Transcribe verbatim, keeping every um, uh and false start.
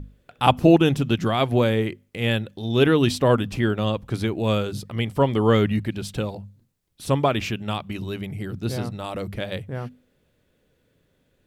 I pulled into the driveway and literally started tearing up because it was, I mean, from the road, you could just tell somebody should not be living here. This yeah. is not okay. Yeah.